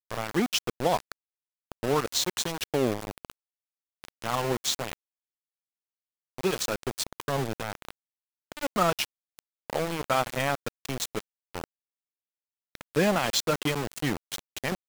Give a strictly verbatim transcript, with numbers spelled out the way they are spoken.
When I reached the block, I bored a six-inch hole in the downward slant. This I took some crumbs out. Not much, only about half a teaspoon. Then I stuck in the fuse, ten